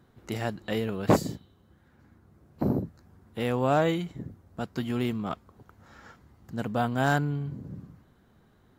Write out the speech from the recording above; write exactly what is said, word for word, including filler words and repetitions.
Etihad Airways. E Y empat tujuh lima. Penerbangan